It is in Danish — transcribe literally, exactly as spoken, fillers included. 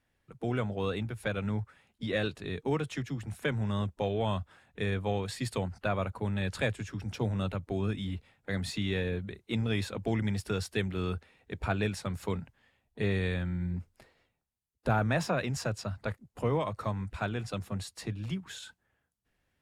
boligområder indbefatter nu i alt øh, otteogtyve tusind fem hundrede borgere, øh, hvor sidste år der var der kun øh, treogtyve tusind to hundrede, der boede i, hvad kan man sige, øh, Indenrigs- og Boligministeriet stemplede øh, parallelsamfund. Øh, der er masser af indsatser, der prøver at komme parallelsamfunds til livs.